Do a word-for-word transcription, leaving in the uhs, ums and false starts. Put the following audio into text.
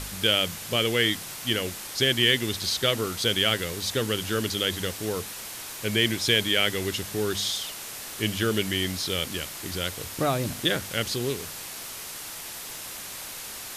Uh, by the way, you know, San Diego was discovered, San Diego was discovered by the Germans in nineteen oh four, and named it San Diego, which, of course, in German means, uh, yeah, exactly. Well, you know. Yeah, absolutely.